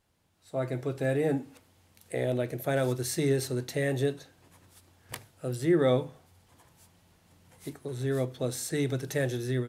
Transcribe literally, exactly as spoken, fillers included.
So I can put that in and I can find out what the c is. So the tangent of zero equals zero plus c, but the tangent of zero